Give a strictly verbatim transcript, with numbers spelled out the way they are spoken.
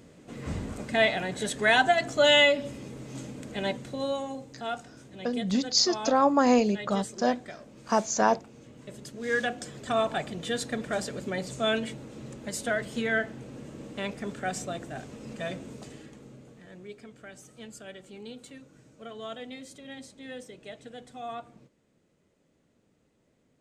Okay, and I just grab that clay and I pull up and I Een get to the Duitse top traumahelikopter gaat zat. If it's weird up top, I can just compress it with my sponge. I start here and compress like that, okay? And recompress inside if you need to. What a lot of new students do is they get to the top